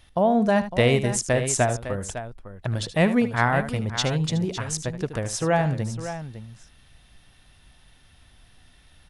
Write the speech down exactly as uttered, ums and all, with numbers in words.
All that day they sped southward, and with every hour came a change in the aspect of their surroundings.